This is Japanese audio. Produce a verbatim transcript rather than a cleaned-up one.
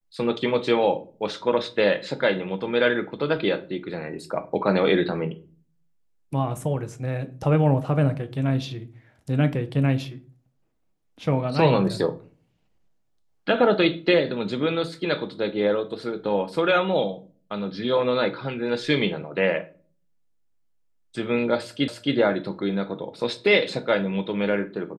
その気持ちを押し殺して社会に求められることだけやっていくじゃないですか。お金を得るために。まあそうですね。食べ物を食べなきゃいけないし、寝なきゃいけないし、しょうがなそういみたいな。なんですよ。だからといって、でも自分の好きなことだけやろうとすると、それはもう、あの、需要のない完全な趣味なので、自分が好き、好きであり得意なこと、そして社会に求められているこ